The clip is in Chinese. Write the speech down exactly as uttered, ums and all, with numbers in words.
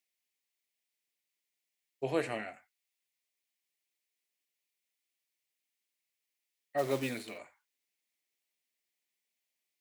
不会承认。二哥病死了。